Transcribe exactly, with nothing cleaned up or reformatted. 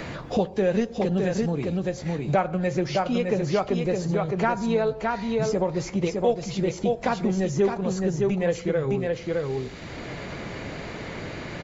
ho të rrit ke në vesmuri. Dar Dumnezeu știe că în ziua când veți mânca de el, se vor deschide ochii și veți ști ca Dumnezeu cunoscând binele și răul.